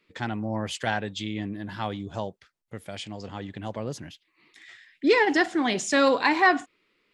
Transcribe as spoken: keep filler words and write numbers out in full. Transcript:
kind of more strategy and, and how you help professionals and how you can help our listeners. Yeah, definitely. So I have